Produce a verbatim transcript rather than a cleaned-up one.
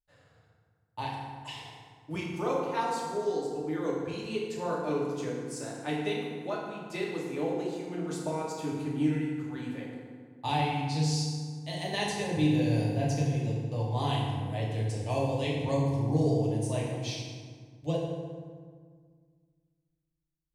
I, we broke house rules, but we were obedient to our oath, Jones said. I think what we did was the only human response to a community grieving. I just, and, and that's gonna be the that's gonna be the, the line, right there. It's like, oh well, they broke the rule, and it's like, what?